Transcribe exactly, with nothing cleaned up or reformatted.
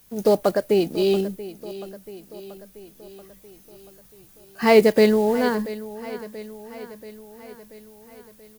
ตัวปกติดีใครจะไปรู้นะ